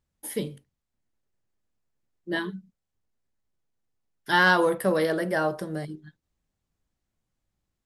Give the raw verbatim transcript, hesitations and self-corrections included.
Enfim, né? Ah, Workaway é legal também.